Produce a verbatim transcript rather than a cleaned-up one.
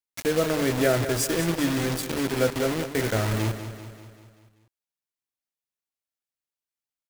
Nascevano mediante semi di dimensioni relativamente grandi.